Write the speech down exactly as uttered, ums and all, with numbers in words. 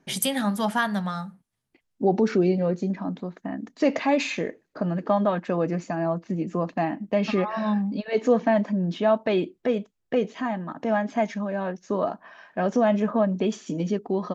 是经常做饭的吗？我不属于那种经常做饭的。最开始可能刚到这我就想要自己做饭，但是哦，因为做饭它你需要备备备菜嘛，备完菜之后要做，然后做完之后你得洗那些锅和